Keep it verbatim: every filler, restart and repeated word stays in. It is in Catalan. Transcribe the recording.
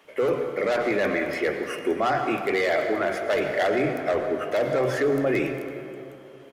Tot ràpidament s'hi acostumà i creà un espai càlid al costat del seu marit.